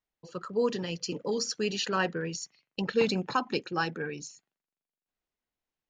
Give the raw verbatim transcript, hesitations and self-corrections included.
for coordinating all Swedish libraries, including public libraries.